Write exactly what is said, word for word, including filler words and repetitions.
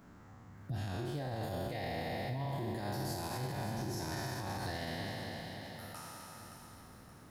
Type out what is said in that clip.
มหาวิทยาลัยขอนแก่นมอบทุนการศึกษาให้การศึกษาขาดแคลน